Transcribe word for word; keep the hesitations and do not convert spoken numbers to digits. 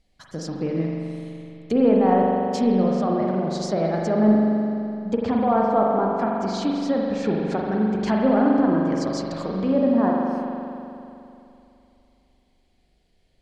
det som sker nu. Det är när kvinnor som är homoseksuella säger att ja, men det kan vara för att man faktiskt kysser en person för att man inte kan göra något annat i en sån situation. Det är den här